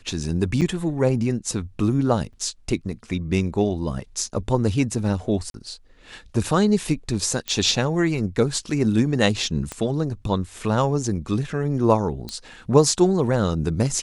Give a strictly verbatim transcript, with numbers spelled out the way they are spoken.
in the beautiful radiance of blue lights, technically Bengal lights, upon the heads of our horses. The fine effect of such a showery and ghostly illumination falling upon flowers and glittering laurels, whilst all around the massy